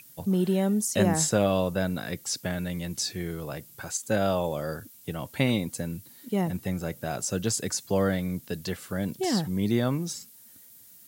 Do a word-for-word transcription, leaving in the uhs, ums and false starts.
mediums. And yeah. so then expanding into like pastel or, you know, paint and, yeah. and things like that. So just exploring the different yeah. mediums.